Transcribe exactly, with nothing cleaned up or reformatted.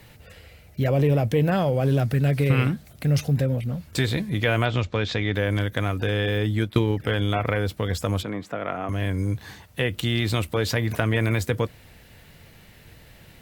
y ha valido la pena o vale la pena que, mm. que nos juntemos, ¿no? Sí, sí, y que además nos podéis seguir en el canal de YouTube, en las redes, porque estamos en Instagram, en X, nos podéis seguir también en este podcast